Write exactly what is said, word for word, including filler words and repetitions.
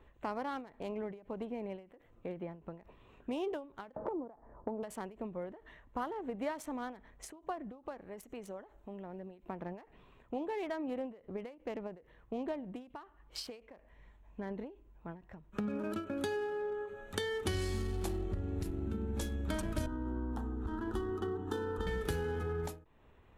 தவறாமல் எங்களுடைய பொதிகை நிலையத்தை எழுதி அனுப்புங்க. மீண்டும் அடுத்த முறை உங்களை சந்திக்கும் பொழுது பல வித்தியாசமான சூப்பர் டூப்பர் ரெசிபிஸோடு உங்களை வந்து மீட் பண்ணுறேங்க. உங்களிடம் இருந்து விடை பெறுவது உங்கள் தீபா சேகர். நன்றி, வணக்கம்.